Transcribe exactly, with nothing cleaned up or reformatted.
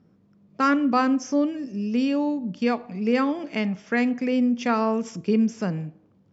Tan Ban Soon Liew Geok Leong and Franklin Charles Gimson